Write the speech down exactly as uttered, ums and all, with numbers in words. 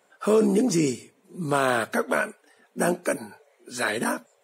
hơn những gì mà các bạn đang cần giải đáp.